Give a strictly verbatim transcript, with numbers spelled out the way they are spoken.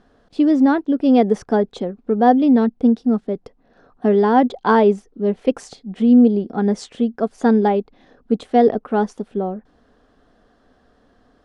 She was not looking at the sculpture, probably not thinking of it. Her large eyes were fixed dreamily on a streak of sunlight which fell across the floor.